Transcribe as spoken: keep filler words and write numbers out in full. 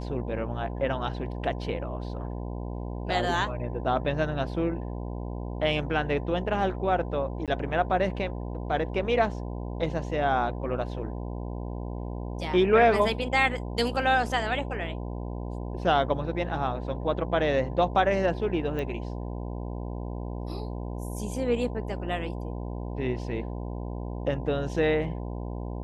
azul, pero era un, era un azul cacheroso. Estaba ¿verdad? Estaba pensando en azul, en plan de tú entras al cuarto y la primera pared que, pared que miras, esa sea color azul. Ya, y luego... pensáis pintar de un color, o sea, de varios colores. O sea, como eso tiene, ajá, son cuatro paredes, dos paredes de azul y dos de gris. Sí se vería espectacular, ¿viste? Sí, sí. Entonces...